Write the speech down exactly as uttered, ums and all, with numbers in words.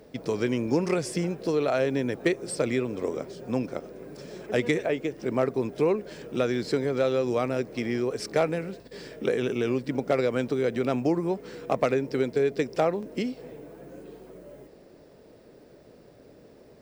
De ningún recinto de la A N N P salieron drogas, nunca. Hay que, hay que extremar control. La Dirección General de Aduana ha adquirido escáneres. El, el último cargamento que cayó en Hamburgo aparentemente detectaron y